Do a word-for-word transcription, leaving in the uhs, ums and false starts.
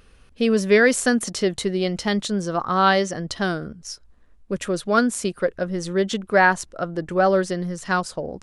He was very sensitive to the intentions of eyes and tones, which was one secret of his rigid grasp of the dwellers in his household.